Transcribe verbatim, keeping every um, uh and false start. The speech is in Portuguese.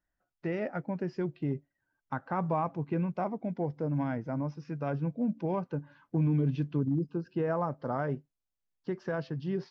até acontecer o quê? Acabar, porque não estava comportando mais. A nossa cidade não comporta o número de turistas que ela atrai. O que, que você acha disso?